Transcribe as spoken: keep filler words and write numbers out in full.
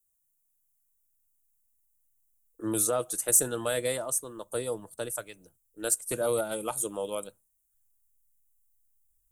بالظبط، تحس ان المية جاية اصلا نقية ومختلفة جدا. الناس كتير قوي لاحظوا الموضوع ده.